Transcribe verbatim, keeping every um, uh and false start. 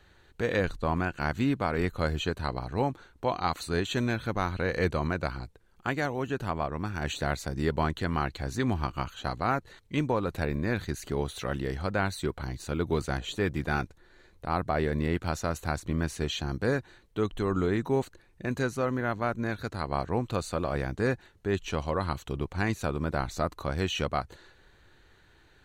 به اقدام قوی برای کاهش تورم با افزایش نرخ بهره ادامه دهد. اگر اوج تورم هشت درصدی بانک مرکزی محقق شود، این بالاترین نرخی است که استرالیایی‌ها در سی و پنج سال گذشته دیدند. در بیانیه‌ای پس از تصمیم سه شنبه، دکتر لویی گفت انتظار می‌رود نرخ تورم تا سال آینده به چهار و هفتاد و پنج صدم درصد کاهش یابد.